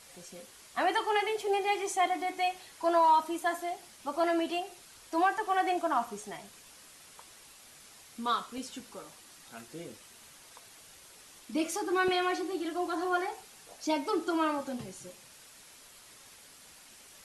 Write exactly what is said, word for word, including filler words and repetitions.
আমি তো কোনোদিন শুনি না যে স্যাটারডেতে কোনো অফিস আছে বা কোনো মিটিং। তোমার তো কোনোদিন কোনো অফিস নাই। মা প্লিজ চুপ করো। আন্টি দেখছো তোমার মেয়ে আমার সাথে কিরকম কথা বলে? সে একদম তোমার মতন হয়েছে।